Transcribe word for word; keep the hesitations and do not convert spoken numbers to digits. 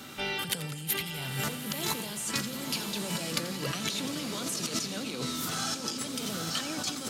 with the Leave P M. When you bank with us, you'll encounter a banker who actually wants to get to know you. You'll even get an entire team of